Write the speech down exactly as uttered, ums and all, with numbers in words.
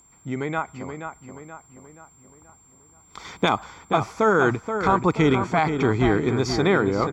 you may not kill you may not you may not you may not you may not you may not. Now, now a third, a third complicating, complicating factor here in this scenario